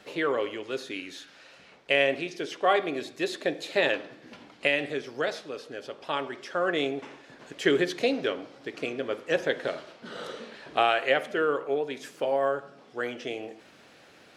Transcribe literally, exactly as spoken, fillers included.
hero, Ulysses, and he's describing his discontent and his restlessness upon returning to his kingdom, the kingdom of Ithaca. Uh, after all these far-ranging